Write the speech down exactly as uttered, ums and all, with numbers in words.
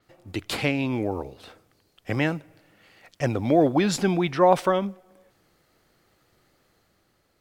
decaying world. Amen? And the more wisdom we draw from,